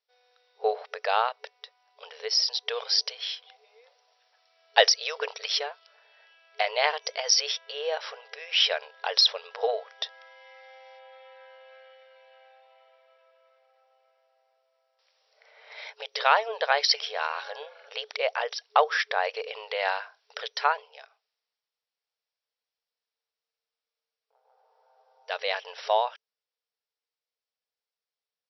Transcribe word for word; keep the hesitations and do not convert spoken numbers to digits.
hochbegabt und wissensdurstig. Als Jugendlicher ernährt er sich eher von Büchern als von Brot. Mit dreiunddreißig Jahren lebt er als Aussteiger in der Bretagne. Da werden Fort